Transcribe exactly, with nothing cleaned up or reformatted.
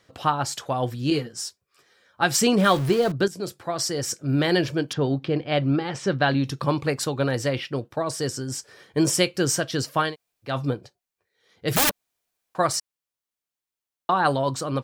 the past twelve years. I've seen how their business process management tool can add massive value to complex organizational processes in sectors such as finance and government. If you have process dialogues on the